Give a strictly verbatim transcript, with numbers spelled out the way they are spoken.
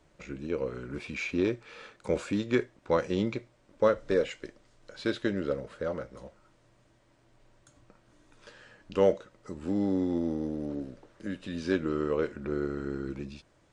je veux dire le fichier config.ing.php. C'est ce que nous allons faire maintenant. Donc, vous utilisez le, le, l'éditeur